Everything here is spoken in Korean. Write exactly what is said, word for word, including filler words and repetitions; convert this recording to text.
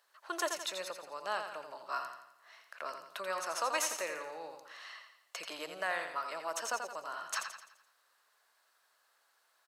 혼자 집중해서 보거나 그런 뭔가 그런 동영상 서비스들로 되게 옛날 막 영화 찾아보거나 작